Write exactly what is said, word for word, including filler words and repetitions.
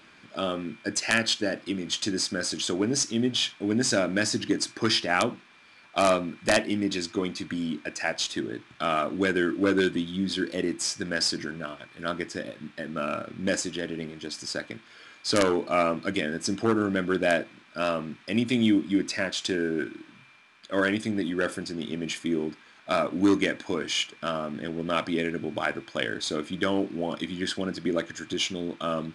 um, attach that image to this message. So when this image, when this uh, message gets pushed out, um, that image is going to be attached to it, uh, whether whether the user edits the message or not. And I'll get to ed uh, message editing in just a second. So um, again, it's important to remember that um, anything you you attach to, or anything that you reference in the image field, uh, will get pushed um, and will not be editable by the player. So if you don't want, if you just want it to be like a traditional um,